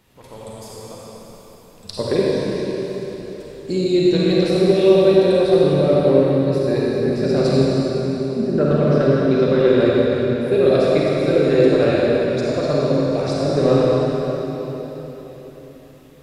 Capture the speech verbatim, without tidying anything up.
Ok. Y también estuve veinte saludar por este exceso, intentando pasar un poquito por el aire. Pero las kits de los días para él está pasando bastante mal.